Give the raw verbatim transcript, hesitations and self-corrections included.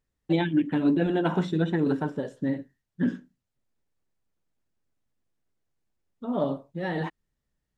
يعني كان قدامي ان انا اخش بشري ودخلت اسنان. اه يعني